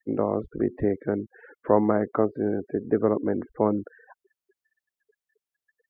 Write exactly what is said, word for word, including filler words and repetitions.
dollars to be taken from my Consolidated Development Fund